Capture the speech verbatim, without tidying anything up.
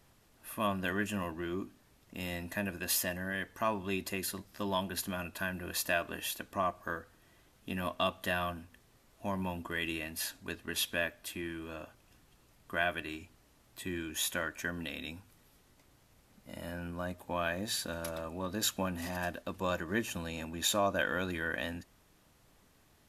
from the original root in kind of the center. It probably takes the longest amount of time to establish the proper, you know, up-down hormone gradients with respect to uh, gravity to start germinating. And likewise, uh, well, this one had a bud originally, and we saw that earlier, and